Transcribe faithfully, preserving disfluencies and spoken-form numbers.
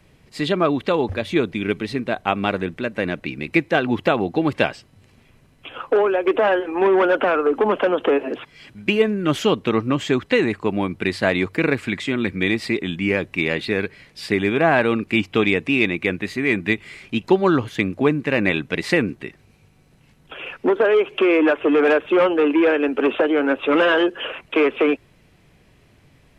Se llama Gustavo Casiotti y representa a Mar del Plata en APYME. ¿Qué tal, Gustavo? ¿Cómo estás? Hola, ¿qué tal? Muy buena tarde. ¿Cómo están ustedes? Bien nosotros, no sé ustedes como empresarios, ¿qué reflexión les merece el día que ayer celebraron? ¿Qué historia tiene? ¿Qué antecedente? ¿Y cómo los encuentra en el presente? Vos sabés que la celebración del Día del Empresario Nacional, que se